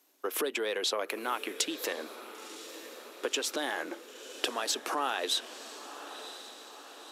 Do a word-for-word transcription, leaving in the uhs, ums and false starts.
refrigerator so I can knock your teeth in. But just then, to my surprise,